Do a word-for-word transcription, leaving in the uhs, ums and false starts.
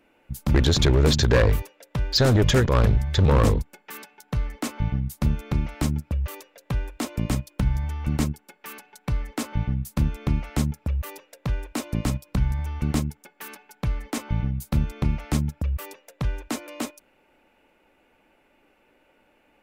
Register with us today. Sell your turbine tomorrow.